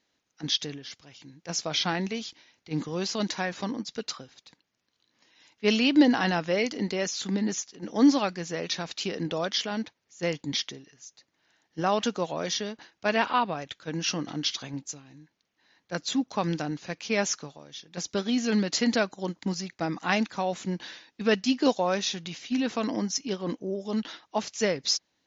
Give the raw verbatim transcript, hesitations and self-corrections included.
anstelle sprechen, das wahrscheinlich den größeren Teil von uns betrifft. Wir leben in einer Welt, in der es zumindest in unserer Gesellschaft hier in Deutschland selten still ist. Laute Geräusche bei der Arbeit können schon anstrengend sein. Dazu kommen dann Verkehrsgeräusche, das Berieseln mit Hintergrundmusik beim Einkaufen, über die Geräusche, die viele von uns ihren Ohren oft selbst